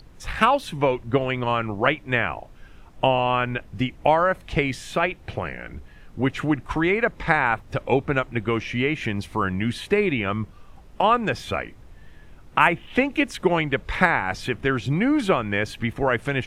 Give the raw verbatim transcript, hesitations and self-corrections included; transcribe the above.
House vote going on right now on the R F K site plan, which would create a path to open up negotiations for a new stadium on the site. I think it's going to pass. If there's news on this before I finish